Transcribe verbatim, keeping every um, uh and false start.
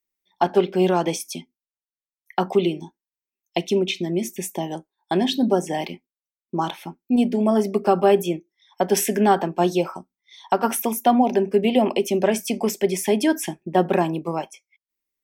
а только и радости. Акулина. Акимыч на место ставил, а наш на базаре. Марфа. Не думалось бы, кабы один, а то с Игнатом поехал. А как с толстомордым кобелем этим, прости господи, сойдется, добра не бывать.